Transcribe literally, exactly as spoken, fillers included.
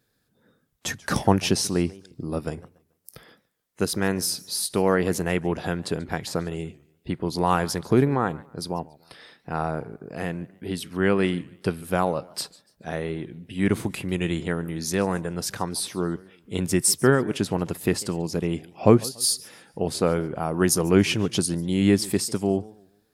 to consciously living. This man's story has enabled him to impact so many people's lives, including mine as well. Uh, and he's really developed a beautiful community here in New Zealand, and this comes through N Z Spirit, which is one of the festivals that he hosts. Also, uh, Resolution, which is a New Year's festival